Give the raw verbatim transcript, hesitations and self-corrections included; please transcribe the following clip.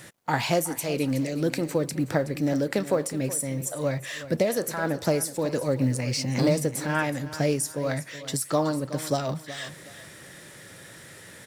are hesitating and they're looking for it to be perfect and they're looking for it to make sense, or but there's a time and place for the organization, and there's a time and place for just going with the flow.